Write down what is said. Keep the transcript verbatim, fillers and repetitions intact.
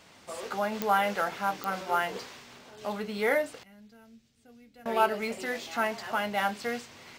going blind or have gone blind over the years, and um, so we've done a lot of research trying to find answers.